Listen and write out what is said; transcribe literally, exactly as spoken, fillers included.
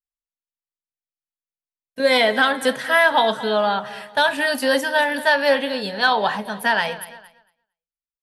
对，当时觉得太好喝了，当时就觉得就算是再为了这个饮料，我还想再来一次。